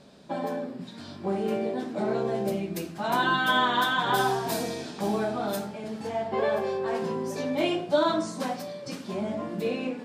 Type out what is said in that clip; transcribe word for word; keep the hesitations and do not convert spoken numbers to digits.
Waking up early made me proud. Poor mom and dad, I used to make them sweat to get me